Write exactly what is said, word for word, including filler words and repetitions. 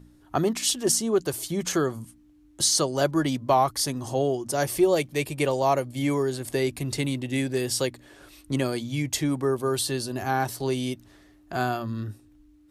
I'm interested to see what the future of celebrity boxing holds. I feel like they could get a lot of viewers if they continue to do this, like, you know, a YouTuber versus an athlete. Um,